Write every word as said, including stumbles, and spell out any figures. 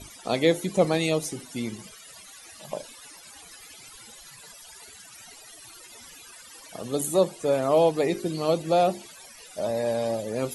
انا جايب فيه تمانية وستين اهو بالظبط. يعني هو بقية المواد بقى آه يعني